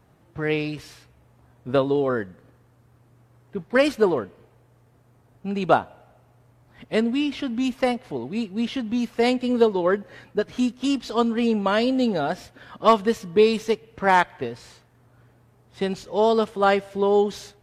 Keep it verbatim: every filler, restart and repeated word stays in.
praise the Lord. To praise the Lord. Hindi ba? And we should be thankful. We, we should be thanking the Lord that He keeps on reminding us of this basic practice. Since all of life flows